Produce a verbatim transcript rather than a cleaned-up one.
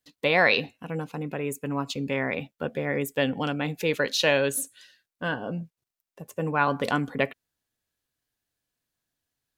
Barry. I don't know if anybody's been watching Barry, but Barry's been one of my favorite shows um, that's been wildly unpredictable.